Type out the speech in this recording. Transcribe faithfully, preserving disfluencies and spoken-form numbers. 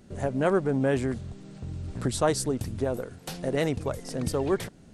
have never been measured precisely together at any place, and so we're